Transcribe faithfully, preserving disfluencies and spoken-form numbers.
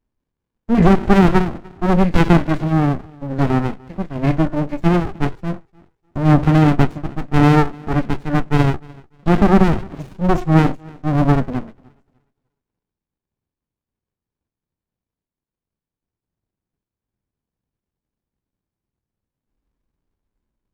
যোগ করে কোনোদিন টাকার পেছনে দাঁড়াবে, ঠিক আছে? এইটা তুমি যেখানে করছো আমি ওখানে বাচ্চাদেরকে পড়ে পরে পেছনে পড়ে যাতে করে সুন্দর সুন্দর গড়ে তুলবে।